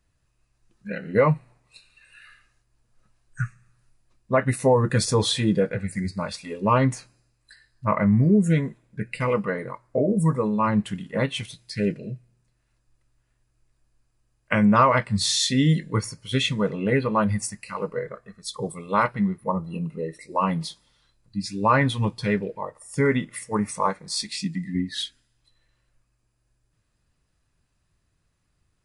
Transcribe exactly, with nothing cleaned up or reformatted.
There we go. Like before, we can still see that everything is nicely aligned. Now I'm moving the calibrator over the line to the edge of the table. And now I can see with the position where the laser line hits the calibrator if it's overlapping with one of the engraved lines. These lines on the table are thirty, forty-five, and sixty degrees.